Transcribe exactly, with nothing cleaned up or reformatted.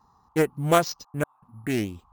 It must not be.